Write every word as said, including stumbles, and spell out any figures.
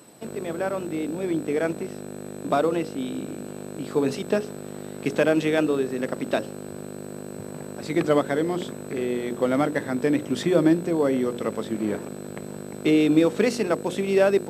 Me hablaron de nueve integrantes, varones y, y jovencitas, que estarán llegando desde la capital. Así que trabajaremos eh, con la marca Jantén exclusivamente, ¿o hay otra posibilidad? Eh, me ofrecen la posibilidad de poder